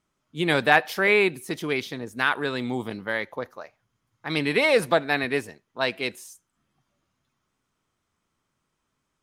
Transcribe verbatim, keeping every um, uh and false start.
you know, that trade situation is not really moving very quickly. I mean, it is, but then it isn't. Like, it's